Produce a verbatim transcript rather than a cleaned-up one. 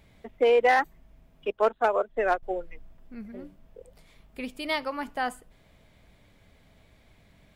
tercera, que por favor se vacunen. Uh-huh. Cristina, ¿cómo estás?